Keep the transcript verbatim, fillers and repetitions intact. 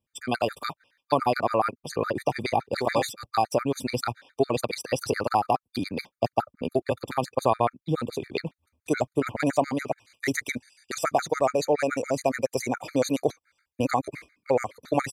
Mä ajattelin, on aika tavallaan sulle yhtä hyviä ja sulla olisi, että se on just niistä puolista pisteistä sieltä täältä kiinni, että niin kuin jotkut hanssit osaa vaan ihan tosi hyvin. Kyllä, kyllä, on samaa mieltä. Itsekin, jos pääsykokeilla ei ole, niin olen sitä mieltä, että siinä myös niin kuin, niin kuin ollaan